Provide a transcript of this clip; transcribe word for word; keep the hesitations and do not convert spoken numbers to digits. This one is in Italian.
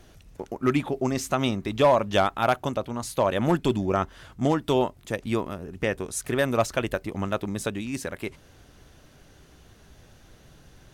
lo dico onestamente, Giorgia ha raccontato una storia molto dura, molto, cioè io eh, ripeto, scrivendo la scaletta ti ho mandato un messaggio ieri sera che